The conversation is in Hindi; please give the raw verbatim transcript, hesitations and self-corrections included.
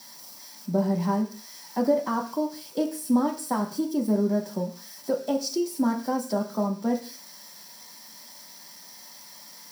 बहरहाल, अगर आपको एक स्मार्ट साथी की ज़रूरत हो तो H T Smartcast dot com पर